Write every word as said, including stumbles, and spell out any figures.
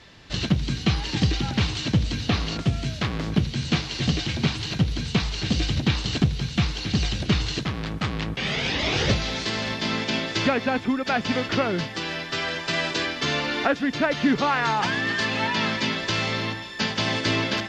Goes out to all the Massive and crew as we take you higher.